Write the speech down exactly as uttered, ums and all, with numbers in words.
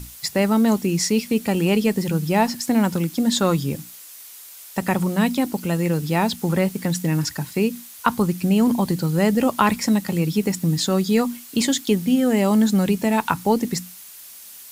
πιστεύαμε ότι εισήχθη η καλλιέργεια της ροδιάς στην Ανατολική Μεσόγειο. Τα καρβουνάκια από κλαδί ροδιάς που βρέθηκαν στην ανασκαφή αποδεικνύουν ότι το δέντρο άρχισε να καλλιεργείται στη Μεσόγειο ίσως και δύο αιώνες νωρίτερα από ό,τι πιστεύουμε.